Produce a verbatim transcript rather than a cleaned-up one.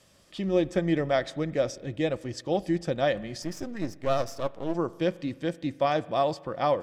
Accumulated ten meter max wind gusts. Again, if we scroll through tonight, I mean, you see some of these gusts up over fifty, fifty-five miles per hour.